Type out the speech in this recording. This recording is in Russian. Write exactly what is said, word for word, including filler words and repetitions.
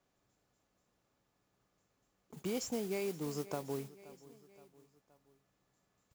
песня я иду за тобой